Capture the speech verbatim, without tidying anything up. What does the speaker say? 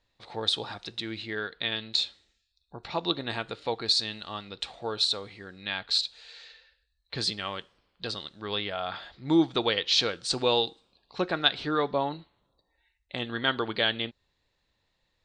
of course, we'll have to do here. And we're probably going to have to focus in on the torso here next, because, you know, it doesn't really uh, move the way it should. So we'll click on that hero bone, and remember, we got to name